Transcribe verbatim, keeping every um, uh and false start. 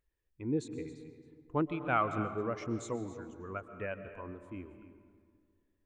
In this case, twenty thousand of the Russian soldiers were left dead upon the field.